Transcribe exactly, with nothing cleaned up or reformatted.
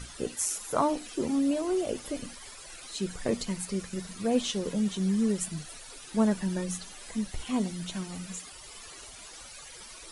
It's so humiliating, she protested with racial ingenuousness, one of her most compelling charms.